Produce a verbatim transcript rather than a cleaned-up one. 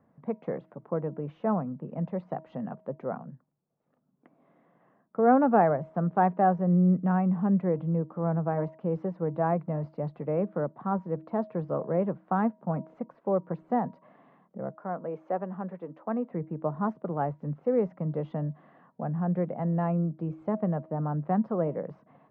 pictures purportedly showing the interception of the drone. Coronavirus. Some five thousand nine hundred new coronavirus cases were diagnosed yesterday for a positive test result rate of five point six four percent. There are currently seven hundred twenty-three people hospitalized in serious condition, one hundred ninety-seven of them on ventilators.